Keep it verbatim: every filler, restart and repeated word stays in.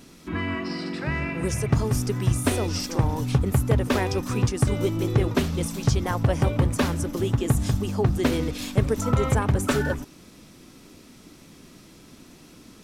We're supposed to be so strong, instead of fragile creatures who admit their weakness, reaching out for help when times are bleakest. We hold it in and pretend it's opposite of